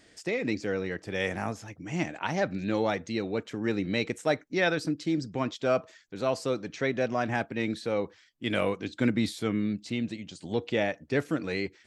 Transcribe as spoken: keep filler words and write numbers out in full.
standings earlier today, and I was like, man, I have no idea what to really make. It's like, yeah, there's some teams bunched up. There's also the trade deadline happening. So, you know, there's going to be some teams that you just look at differently.